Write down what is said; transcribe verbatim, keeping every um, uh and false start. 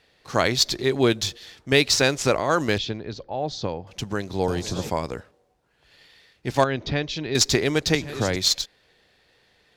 Christ, it would make sense that our mission is also to bring glory to the Father. If our intention is to imitate Christ,